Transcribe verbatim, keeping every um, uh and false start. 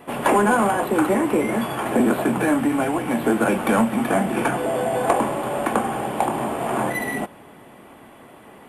We're not allowed to interrogate her. Then you'll sit there and be my witness as I don't interrogate her.